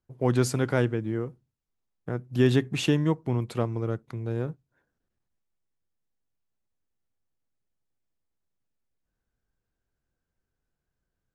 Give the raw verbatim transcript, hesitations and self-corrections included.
Hocasını kaybediyor. Ya diyecek bir şeyim yok bunun travmalar hakkında ya.